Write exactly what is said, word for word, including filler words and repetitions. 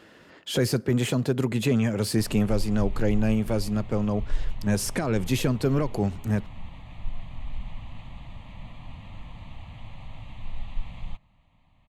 sześćset pięćdziesiąty drugi dzień rosyjskiej inwazji na Ukrainę, inwazji na pełną skalę. W dziesiątym roku